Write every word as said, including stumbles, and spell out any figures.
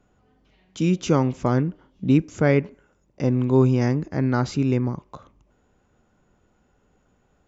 Chee Cheong Fun Deep Fried Ngoh Hiang and Nasi Lemak